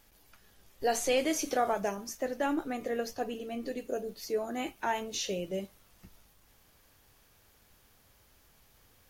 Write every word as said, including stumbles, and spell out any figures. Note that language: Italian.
La sede si trova ad Amsterdam mentre lo stabilimento di produzione a Enschede.